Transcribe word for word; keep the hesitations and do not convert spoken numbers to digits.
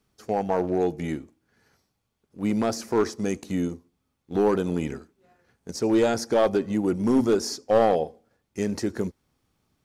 form our worldview. We must first make you Lord and leader. And so we ask God that you would move us all into complete